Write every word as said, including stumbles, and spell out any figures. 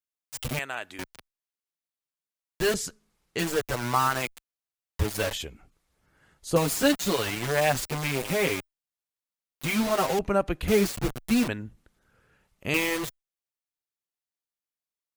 cannot do that. This is a demonic possession. So essentially, you're asking me, hey, do you want to open up a case with a demon and